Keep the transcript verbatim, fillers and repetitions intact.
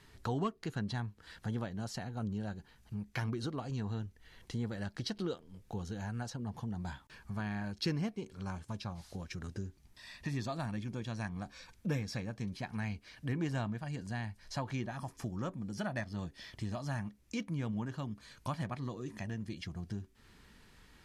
cấu bớt cái phần trăm, và như vậy nó sẽ gần như là càng bị rút lõi nhiều hơn. Thì như vậy là cái chất lượng của dự án nó sẽ không đảm bảo, và trên hết ý là vai trò của chủ đầu tư. Thế thì rõ ràng đây chúng tôi cho rằng là để xảy ra tình trạng này đến bây giờ mới phát hiện ra, sau khi đã có phủ lớp mà rất là đẹp rồi, thì rõ ràng ít nhiều muốn hay không có thể bắt lỗi cái đơn vị chủ đầu tư.